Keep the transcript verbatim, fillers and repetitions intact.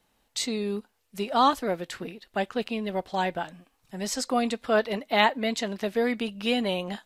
to the author of a tweet by clicking the reply button. And this is going to put an at mention at the very beginning